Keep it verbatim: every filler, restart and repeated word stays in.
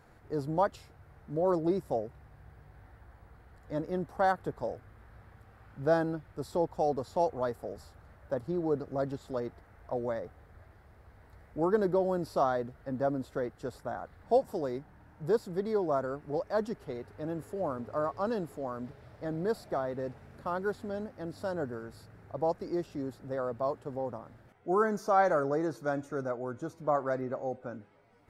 is much more lethal and impractical than the so-called assault rifles that he would legislate away. We're going to go inside and demonstrate just that. Hopefully, this video letter will educate and inform our uninformed and misguided congressmen and senators about the issues they are about to vote on. We're inside our latest venture that we're just about ready to open.